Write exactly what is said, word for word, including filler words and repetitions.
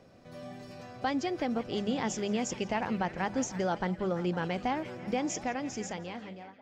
Panjang tembok ini aslinya sekitar empat ratus delapan puluh lima meter, dan sekarang sisanya hanyalah